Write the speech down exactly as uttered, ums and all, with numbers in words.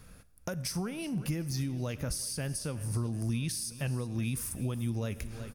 a dream gives you like a sense of release and relief when you like